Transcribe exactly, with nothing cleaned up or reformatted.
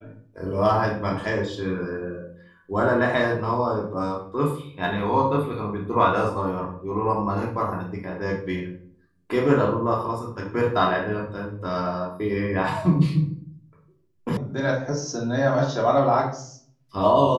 الواحد ما لحقش آه، ولا لحق ان هو يبقى طفل. يعني هو طفل كانوا بيدوا هدايا صغيره، يقولوا لما نكبر هنديك هدايا كبيره. كبر قالوا له لا خلاص انت كبرت على العيدية، انت انت في ايه يا عم؟ الدنيا تحس ان هي ماشيه معانا بالعكس. اه